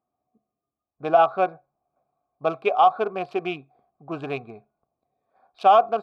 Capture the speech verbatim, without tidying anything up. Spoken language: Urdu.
بالآخر بلکہ آخر میں سے بھی گزریں گے۔ سعد